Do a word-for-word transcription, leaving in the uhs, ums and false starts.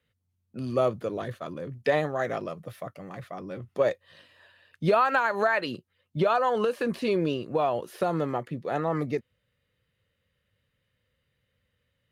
Love the life I live. Damn right I love the fucking life I live. But y'all not ready. Y'all don't listen to me. Well, some of my people. And I'm going to get